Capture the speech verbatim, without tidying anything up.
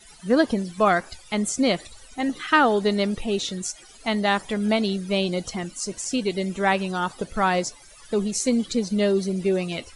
Villikins barked, and sniffed, and howled in impatience, and after many vain attempts succeeded in dragging off the prize, though he singed his nose in doing it.